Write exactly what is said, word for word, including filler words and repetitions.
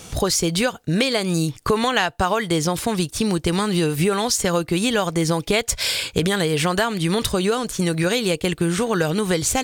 Procédure Mélanie. Comment la parole des enfants victimes ou témoins de violences s'est recueillie lors des enquêtes ? Eh bien, les gendarmes du Montreuilois ont inauguré il y a quelques jours leur nouvelle salle